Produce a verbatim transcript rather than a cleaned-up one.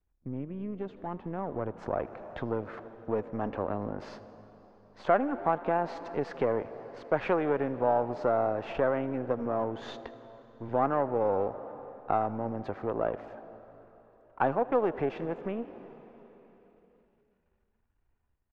Maybe you just want to know what it's like to live with mental illness. Starting a podcast is scary, especially when it involves uh, sharing the most vulnerable uh, moments of your life. I hope you'll be patient with me.